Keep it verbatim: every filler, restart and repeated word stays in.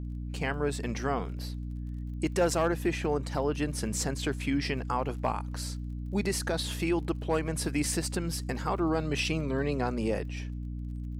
cameras, and drones. It does artificial intelligence and sensor fusion out of box. We discuss field deployments of these systems and how to run machine learning on the edge.